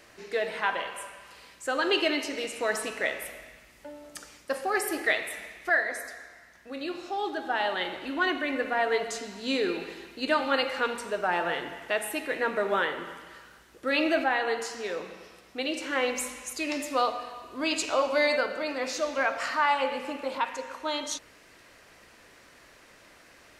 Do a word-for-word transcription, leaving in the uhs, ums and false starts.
good habits. So let me get into these four secrets. The four secrets. First, when you hold the violin, you want to bring the violin to you. You don't want to come to the violin. That's secret number one. Bring the violin to you. Many times, students will reach over, they'll bring their shoulder up high, they think they have to clench.